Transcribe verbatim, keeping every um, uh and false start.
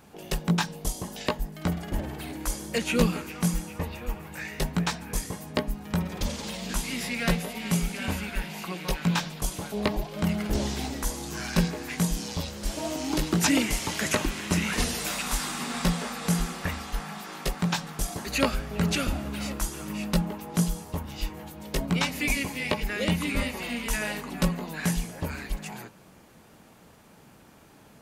Hecho. Sí, cacho. Hecho, hecho.